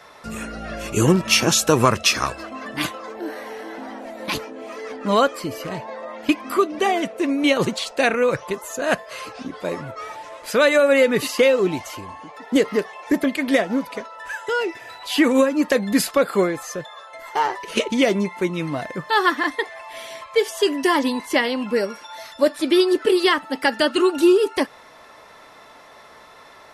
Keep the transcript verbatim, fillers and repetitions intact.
И он часто ворчал. Вот сейчас. И куда эта мелочь торопится? Не пойму. В свое время все улетим. Нет, нет, ты только глянь, Утка. Ай, чего они так беспокоятся? Ха, я не понимаю. А, ты всегда лентяем был. Вот тебе и неприятно, когда другие так...